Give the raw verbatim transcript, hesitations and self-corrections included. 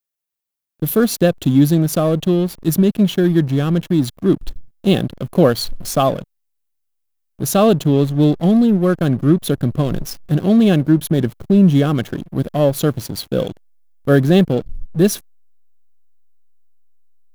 The first step to using the solid tools is making sure your geometry is grouped and, of course, a solid. The solid tools will only work on groups or components, and only on groups made of clean geometry with all surfaces filled. For example, this